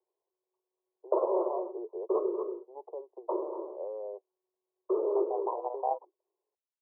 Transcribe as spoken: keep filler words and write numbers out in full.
Nur kannst du